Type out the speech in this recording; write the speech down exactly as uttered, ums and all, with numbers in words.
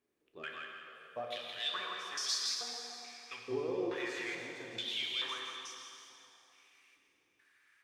Like, but the world is